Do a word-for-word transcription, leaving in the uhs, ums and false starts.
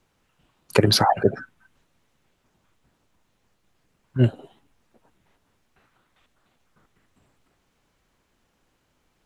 كلام صح كده. مم.